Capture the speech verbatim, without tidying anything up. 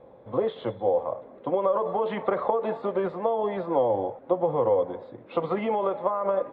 ближче Бога. Тому народ Божий приходить сюди знову і знову, до Богородиці, щоб за її молитвами